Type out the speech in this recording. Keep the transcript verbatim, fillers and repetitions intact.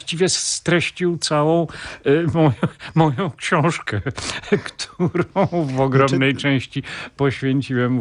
właściwie streścił całą y, moją, moją książkę, którą w ogromnej znaczy... części poświęciłem